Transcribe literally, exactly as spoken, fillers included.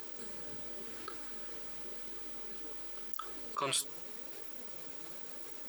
Konst